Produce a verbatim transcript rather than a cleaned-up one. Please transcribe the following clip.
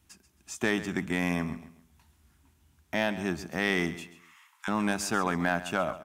stage of the game and his age, they don't necessarily match up.